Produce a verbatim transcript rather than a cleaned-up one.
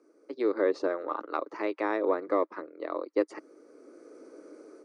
要去上環樓梯街搵個朋友一齊。